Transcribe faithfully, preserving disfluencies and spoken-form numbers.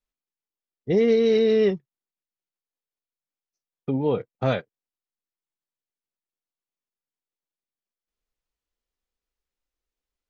ええー、すごい。はい。